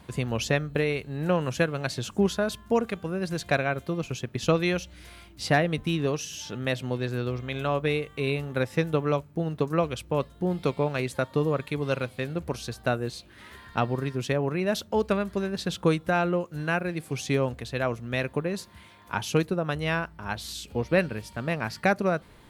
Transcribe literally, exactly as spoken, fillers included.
Decimos sempre, non nos serven as excusas porque podedes descargar todos os episodios xa emitidos mesmo desde dos mil nove en recendoblog punto blogspot punto com. Aí está todo o arquivo de Recendo por se estades aburridos e aburridas, ou tamén podedes escoitalo na redifusión que será os mércores ás oito da mañá, as, os venres tamén ás catro da